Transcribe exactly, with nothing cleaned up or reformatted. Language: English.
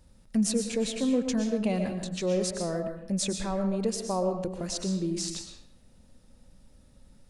And Sir Tristram returned again unto Joyous Gard, and Sir Palomides followed the questing beast.